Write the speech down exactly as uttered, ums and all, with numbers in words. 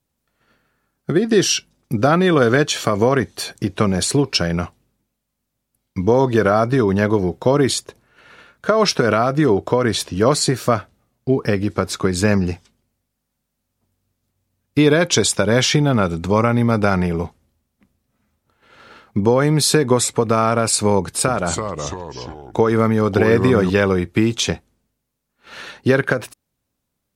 Vidiš, Danilo je već favorit i to ne slučajno. Bog je radio u njegovu korist, kao što je radio u korist Josifa u egipatskoj zemlji. I reče starešina nad dvoranima Danilu: Bojim se gospodara svog cara, koji vam je odredio jelo i piće, jer kad